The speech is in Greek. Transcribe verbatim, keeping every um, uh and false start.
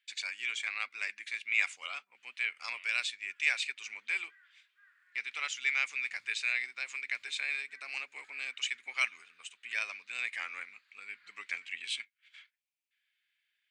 σε εξαργύρωση αν Apple άι ντι ξέρεις μία φορά, οπότε άμα περάσει διετία ασχέτως μοντέλου, γιατί τώρα σου λέει με iPhone δεκατέσσερα, γιατί τα iPhone δεκατέσσερα είναι και τα μόνα που έχουν το σχετικό hardware. Να στο πει για άλλα μοντέλα δεν έχει κανένα νόημα, δηλαδή δεν πρόκειται να λειτουργήσει.